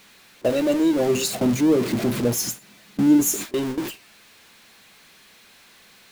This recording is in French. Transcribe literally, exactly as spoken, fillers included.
La même année, il enregistre en duo avec le contrebassiste Nils Reimuth.